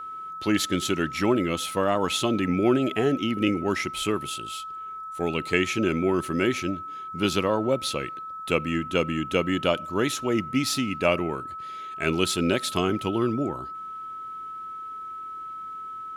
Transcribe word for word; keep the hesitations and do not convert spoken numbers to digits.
Please consider joining us for our Sunday morning and evening worship services. For location and more information, visit our website, w w w dot graceway b c dot org, and listen next time to learn more.